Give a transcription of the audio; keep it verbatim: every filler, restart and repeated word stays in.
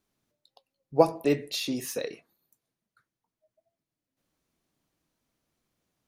What did she say?